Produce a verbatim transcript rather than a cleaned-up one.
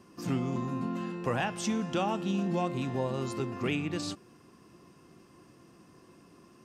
through. Perhaps your doggy woggy was the greatest